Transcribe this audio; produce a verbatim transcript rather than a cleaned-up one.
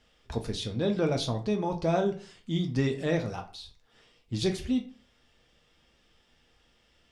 professionnels de la santé mentale I D R Labs. Ils expliquent